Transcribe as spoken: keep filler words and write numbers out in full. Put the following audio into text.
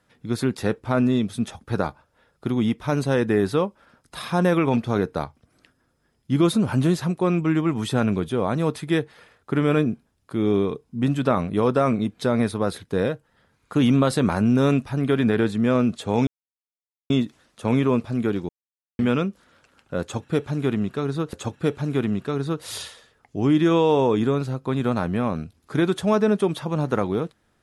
이것을 재판이 무슨 적폐다. 그리고 이 판사에 대해서 탄핵을 검토하겠다. 이것은 완전히 삼권 분립을 무시하는 거죠. 아니 어떻게 그러면은 그 민주당 여당 입장에서 봤을 때 그 입맛에 맞는 판결이 내려지면 정의 정의로운 판결이고 아니면은 적폐 판결입니까? 그래서 적폐 판결입니까? 그래서 오히려 이런 사건이 일어나면 그래도 청와대는 좀 차분하더라고요.